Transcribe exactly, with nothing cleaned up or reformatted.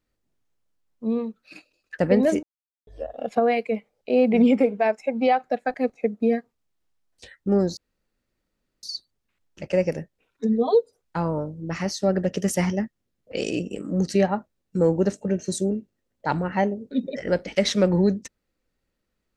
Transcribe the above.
إمم. طب أنتِ بالنسبة للفواكه، إيه دنيتِك بقى، بتحبي إيه أكتر فاكهة بتحبيها؟ موز. ده كده، كده. الموز؟ آه، باحسّه وجبة كده سهلة، آآ مطيعة، موجودة في كل الفصول، طعمها حلو، ما بتحتاجش مجهود.